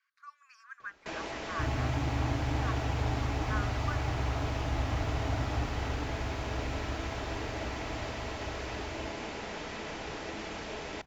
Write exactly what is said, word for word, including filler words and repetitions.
พรุ่งนี้มันวันหยุดราชการนะอยากกินไข่ดาวด้วย